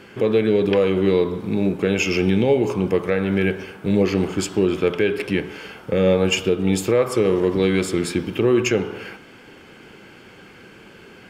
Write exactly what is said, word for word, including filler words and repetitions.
Подарила два ювела, ну, конечно же, не новых, но, по крайней мере, мы можем их использовать. Опять-таки, значит, администрация во главе с Алексеем Петровичем